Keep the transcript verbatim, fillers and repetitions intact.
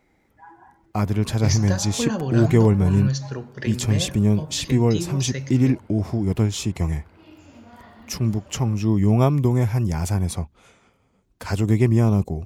아들을 찾아 헤맨 지 십오 개월 만인 이천십이 년 십이월 삼십일일 오후 여덟 시경에 충북 청주 용암동의 한 야산에서 가족에게 미안하고